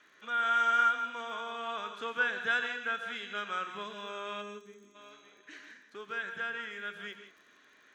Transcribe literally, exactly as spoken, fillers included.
اما تو بهترین رفیق مربوبی، تو بهترین رفیق